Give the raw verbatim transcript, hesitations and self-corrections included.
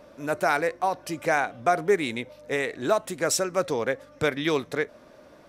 Natale Ottica Barberini e l'Ottica Salvatore per gli oltre